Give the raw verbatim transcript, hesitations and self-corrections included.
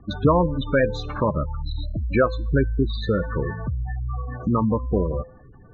Dogs Beds products. Just click this circle. Number four.